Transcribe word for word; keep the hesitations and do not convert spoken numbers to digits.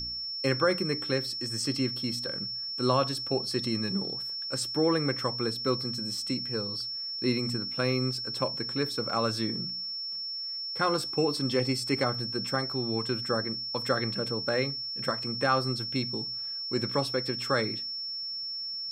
In a break in the cliffs is the city of Keystone, the largest port city in the north, a sprawling metropolis built into the steep hills leading to the plains atop the cliffs of Alazoon. Countless ports and jetties stick out into the tranquil waters of Dragon, of Dragon Turtle Bay, attracting thousands of people with the prospect of trade.